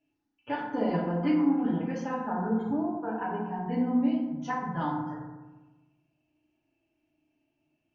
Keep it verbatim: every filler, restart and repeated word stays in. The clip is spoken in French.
Carter va découvrir que sa femme le trompe avec un dénommé Jack Dante.